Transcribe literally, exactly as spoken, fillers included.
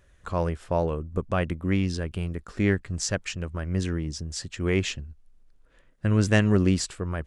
Melancholy followed, but by degrees I gained a clear conception of my miseries and situation, and was then released from my